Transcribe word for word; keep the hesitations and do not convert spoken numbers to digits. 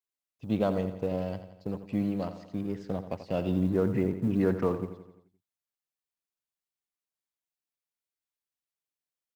Tipicamente sono più i maschi che sono appassionati di videoge- di videogiochi.